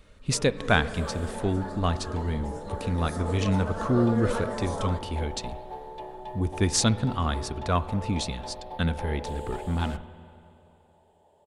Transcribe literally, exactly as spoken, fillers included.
He stepped back into the full light of the room, looking like the vision of a cool, reflective Don Quixote, with the sunken eyes of a dark enthusiast and a very deliberate manner.